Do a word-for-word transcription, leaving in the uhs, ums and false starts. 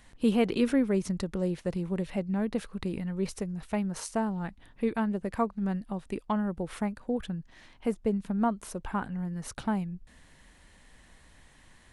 He had every reason to believe that he would have had no difficulty in arresting the famous Starlight, who, under the cognomen of the Honourable Frank Horton, has been for months a partner in this claim.